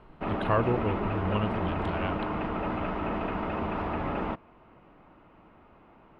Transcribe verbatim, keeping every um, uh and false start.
The car door opened and one of the men got out.